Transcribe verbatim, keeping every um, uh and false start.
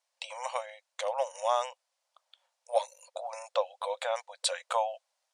點去九龍灣宏冠道嗰間缽仔糕。